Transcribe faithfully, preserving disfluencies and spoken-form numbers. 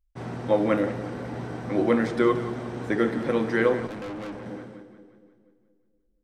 I'm a winner. And what winners do, if they go to competitive drill,